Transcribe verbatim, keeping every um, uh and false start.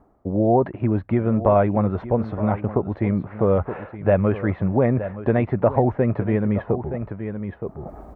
award he was given by one of the sponsors of the national football team for their most recent win, donated the whole thing to Vietnamese football.